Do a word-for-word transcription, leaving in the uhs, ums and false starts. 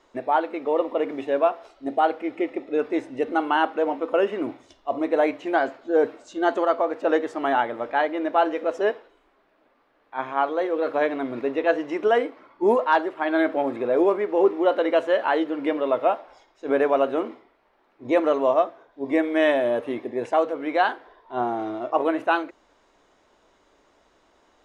नेपाल के गौरव करे के विषय बा। नेपाल क्रिकेट के प्रति जितना माया प्रेम हम पे करे छी नु अपने के लागी छीना छीना चौड़ा कह के चले के समय आ गेल बा। काहे कि नेपाल जेकरा से हारलै ओकरा कहे के ना मिलते, जेकरा से जीतलै उ आज फाइनल में पहुंच गेलै। वो अभी बहुत बुरा तरीका से आज जो गेम रहलक ह सवेरे वाला जो गेम रहल ह वो गेम में अथी साउथ अफ्रीका अफगानिस्तान